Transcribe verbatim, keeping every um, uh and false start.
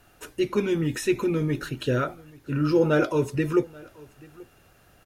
Economics Econometrica et le Journal of Development.